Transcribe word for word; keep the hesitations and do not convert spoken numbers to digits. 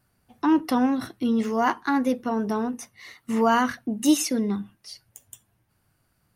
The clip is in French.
Entendre une voix indépendante, voire dissonante.